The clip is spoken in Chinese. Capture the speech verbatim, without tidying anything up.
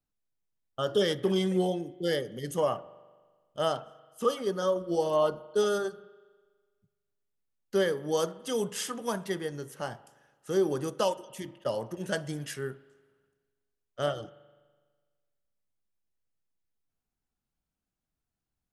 啊，对，冬阴功，对，没错儿。呃，所以呢，我的对我就吃不惯这边的菜，所以我就到处去找中餐厅吃。嗯，